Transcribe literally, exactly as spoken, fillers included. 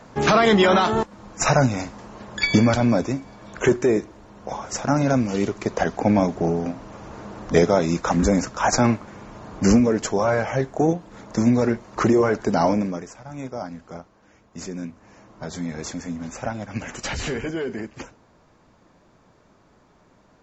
사랑해 미연아. 사랑해. 이 말 한마디? 그때 와, 사랑이란 말이 이렇게 달콤하고 내가 이 감정에서 가장 누군가를 좋아하고 누군가를 그리워할 때 나오는 말이 사랑해가 아닐까. 이제는 나중에 여자친구 생기면 사랑해란 말도 자주 해줘야 되겠다.